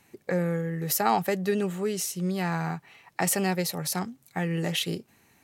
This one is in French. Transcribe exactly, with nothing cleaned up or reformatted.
Euh, le sein, en fait, de nouveau, il s'est mis à, à s'énerver sur le sein, à le lâcher.